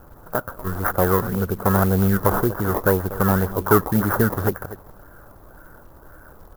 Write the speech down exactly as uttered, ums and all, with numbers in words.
Tak, zostało wykonane mini poszyki, zostało wykonanych około pięćdziesiąt hektarów.